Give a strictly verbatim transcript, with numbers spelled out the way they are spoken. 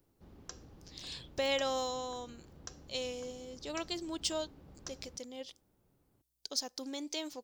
Pero eh, yo creo que es mucho de que tener, o sea, tu mente enfocada